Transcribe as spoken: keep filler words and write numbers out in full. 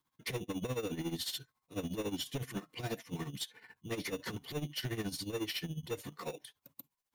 capabilities of those different platforms make a complete translation difficult.